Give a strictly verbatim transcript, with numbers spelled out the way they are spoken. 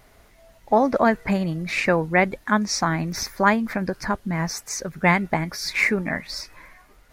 Old oil paintings show red ensigns flying from the topmasts of Grand Banks schooners.